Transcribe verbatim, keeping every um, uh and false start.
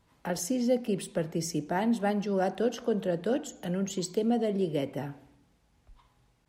Els sis equips participants van jugar tots contra tots en un sistema de lligueta.